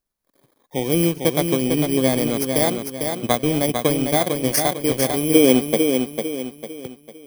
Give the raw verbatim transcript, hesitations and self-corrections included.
Hogei urtetako ibilbidearen ostean, badu nahiko indar desafio berriei heltzeko.